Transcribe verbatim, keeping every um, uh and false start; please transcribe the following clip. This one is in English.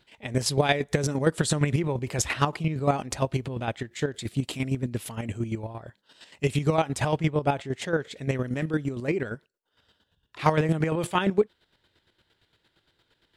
And this is why it doesn't work for so many people, because how can you go out and tell people about your church if you can't even define who you are? If you go out and tell people about your church and they remember you later, how are they going to be able to find what